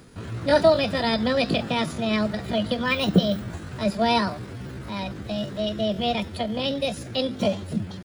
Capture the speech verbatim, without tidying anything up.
not only for our military personnel, but for humanity as well. Uh, they, they, they've made a tremendous input